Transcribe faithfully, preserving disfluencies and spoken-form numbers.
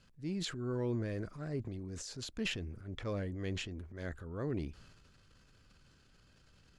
These rural men eyed me with suspicion until I mentioned macaroni.